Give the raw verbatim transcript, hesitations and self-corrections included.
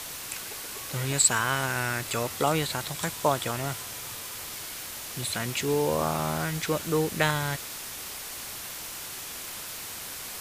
rồi xã cho plau giờ xã thông khách bò cho nữa sản chua chua đô đa